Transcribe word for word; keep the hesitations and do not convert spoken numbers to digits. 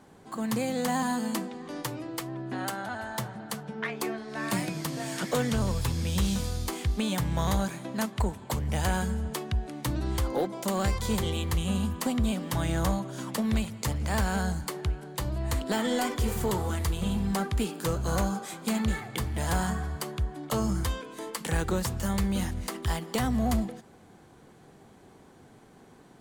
Kondela. Olovimi, mi amor, nakukunda. Upo akilini, kwenye moyo umetanda. Lala kifuani, mapigo oh, yanidunda. Oh, Dragostamia, Adamu